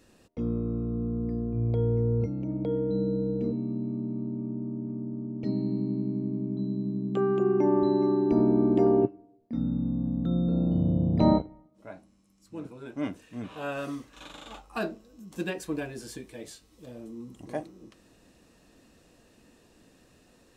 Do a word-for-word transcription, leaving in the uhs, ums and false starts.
Great. It's wonderful, isn't it? Mm, mm. Um, and the next one down is a suitcase. Um, okay.